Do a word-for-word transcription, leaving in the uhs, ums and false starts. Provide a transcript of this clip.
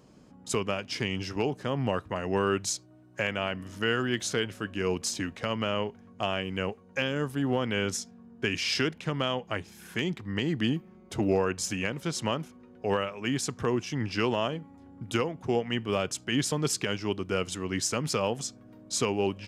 So that change will come, mark my words, and I'm very excited for guilds to come out. I know everyone is. They should come out, I think, maybe towards the end of this month, or at least approaching July. Don't quote me, but that's based on the schedule the devs release themselves. So we'll